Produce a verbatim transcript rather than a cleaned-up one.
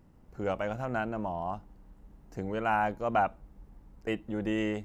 เผื่อไปก็เท่านั้นนะหมอถึงเวลาก็แบบติดอยู่ดี